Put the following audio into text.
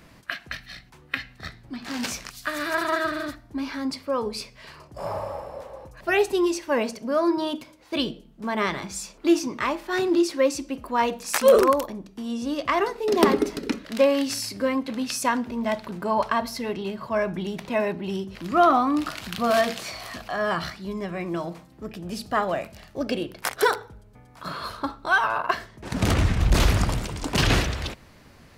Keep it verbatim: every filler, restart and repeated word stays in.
My hands. Ah, my hands froze. First thing is first, we'll need three bananas. Listen, I find this recipe quite simple and easy. I don't think that there is going to be something that could go absolutely horribly, terribly wrong, but uh, you never know. Look at this power. Look at it. Huh.